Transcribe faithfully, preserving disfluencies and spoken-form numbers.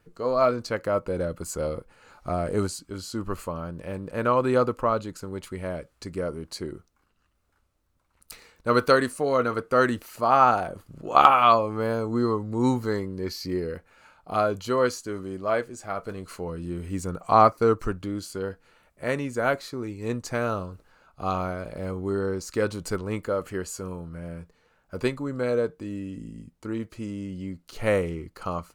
Go out and check out that episode. Uh, it was it was super fun, and and all the other projects in which we had together too. Number thirty-four, number thirty-five. Wow, man, we were moving this year. Uh, George Stubbe, Life is Happening for You. He's an author, producer, and he's actually in town. Uh, and we're scheduled to link up here soon, man. I think we met at the three P U K conf-